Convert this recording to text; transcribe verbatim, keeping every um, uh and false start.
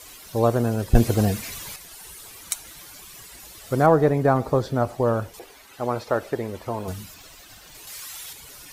eleven and a tenth of an inch. But now we're getting down close enough where I want to start fitting the tone ring.